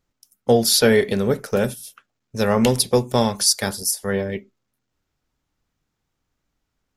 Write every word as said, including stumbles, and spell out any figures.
Also in Wickliffe there are multiple parks scattered throughout.